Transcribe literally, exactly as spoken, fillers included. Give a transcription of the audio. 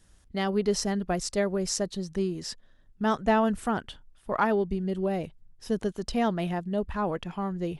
Now we descend by stairways such as these. Mount thou in front, for I will be midway, so that the tail may have no power to harm thee.